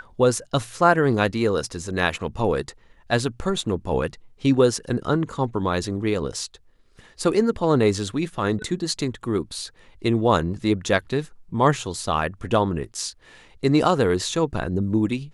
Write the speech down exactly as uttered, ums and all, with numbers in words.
was a flattering idealist as a national poet. As a personal poet, he was an uncompromising realist. So in the Polonaises, we find two distinct groups. In one, the objective, martial side predominates. In the other is Chopin, the moody,